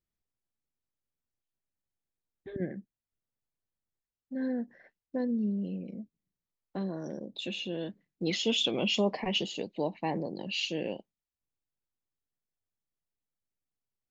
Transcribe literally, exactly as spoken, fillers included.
嗯。那那你，呃，就是你是什么时候开始学做饭的呢？是